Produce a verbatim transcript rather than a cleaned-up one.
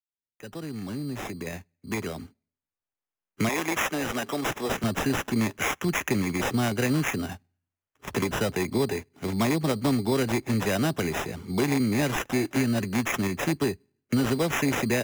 который мы на себя берем. Мое личное знакомство с нацистскими штучками весьма ограничено. В тридцатые годы в моем родном городе Индианаполисе были мерзкие и энергичные типы, называвшие себя